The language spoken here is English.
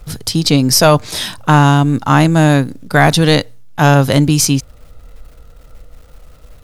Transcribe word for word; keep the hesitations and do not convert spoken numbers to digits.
teaching. So um, I'm a graduate of N B C